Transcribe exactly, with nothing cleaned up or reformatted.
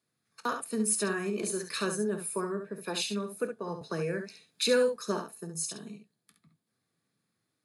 Klopfenstein is a cousin of former professional football player Joe Klopfenstein.